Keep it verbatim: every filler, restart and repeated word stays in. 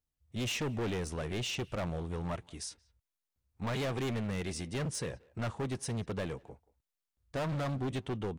Еще более зловеще промолвил маркиз. Моя временная резиденция находится неподалеку. Там нам будет удобно.